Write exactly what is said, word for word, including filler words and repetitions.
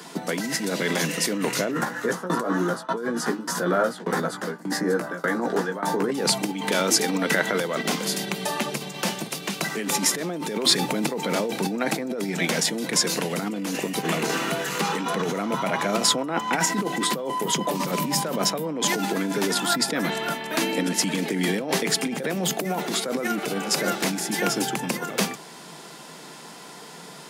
el país y la reglamentación local. Estas válvulas pueden ser instaladas sobre la superficie del terreno o debajo de ellas, ubicadas en una caja de válvulas. El sistema entero se encuentra operado por una agenda de irrigación que se programa en un controlador. El programa para cada zona ha sido ajustado por su contratista basado en los componentes de su sistema. En el siguiente video explicaremos cómo ajustar las diferentes características en su controlador.